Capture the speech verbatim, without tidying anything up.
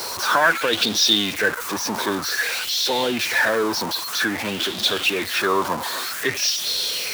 It's heartbreaking to see that this includes five thousand two hundred thirty-eight children. It's